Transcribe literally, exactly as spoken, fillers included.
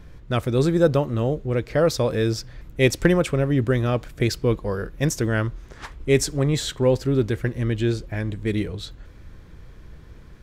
Now, for those of you that don't know what a carousel is, it's pretty much whenever you bring up Facebook or Instagram, it's when you scroll through the different images and videos.